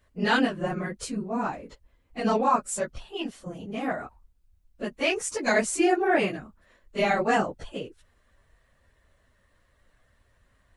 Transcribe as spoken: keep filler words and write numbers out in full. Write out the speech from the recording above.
None of them are too wide, and the walks are painfully narrow. But thanks to Garcia Moreno, they are well paved.